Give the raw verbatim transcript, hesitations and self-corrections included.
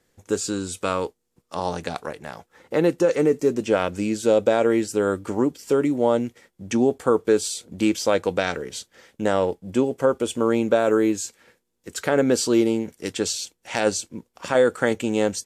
This is about all I got right now. And it, and it did the job. These uh, batteries, they're Group thirty-one dual-purpose deep cycle batteries. Now, dual-purpose marine batteries, it's kind of misleading. It just has higher cranking amps,